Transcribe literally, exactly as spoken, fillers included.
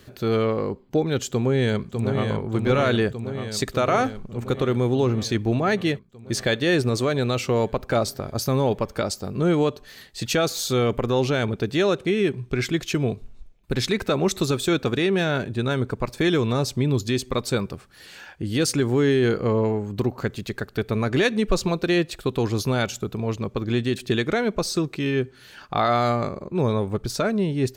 помнят, что мы, то мы да, выбирали то мы, то мы, сектора, то мы, в которые мы вложим все бумаги, исходя из названия нашего подкаста, основного подкаста. Ну и вот сейчас продолжаем это делать и пришли к чему? Пришли к тому, что за все это время динамика портфеля у нас минус десять процентов. Если вы э, вдруг хотите как-то это нагляднее посмотреть, кто-то уже знает, что это можно подглядеть в Телеграме по ссылке, а, ну, она в описании есть.